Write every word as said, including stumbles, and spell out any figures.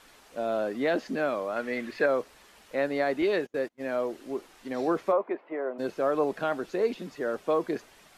uh, yes, no. I mean, so, and the idea is that, you know, w you know, we're focused here in this, our little conversations here are focused